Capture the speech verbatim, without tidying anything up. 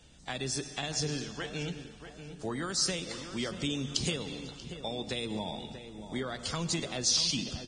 As it is written, for your sake we are being killed all day long. We are accounted as sheep.